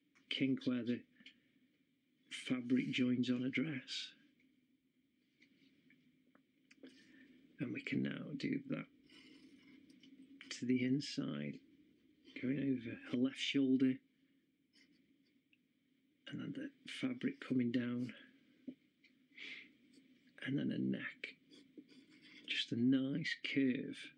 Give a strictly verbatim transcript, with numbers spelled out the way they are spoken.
kink where the fabric joins on a dress. And we can now do that to the inside, going over her left shoulder, and then the fabric coming down, and then a neck, just a nice curve